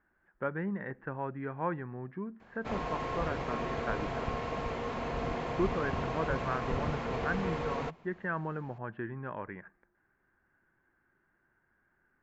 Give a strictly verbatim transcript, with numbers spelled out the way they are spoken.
و بین اتحادیه‌های موجود سه تا ساختار از همدیگه قوی‌ترن. دو تا اتحاد از مردمان کهن ایران، یکی هم مال مهاجرین آریان.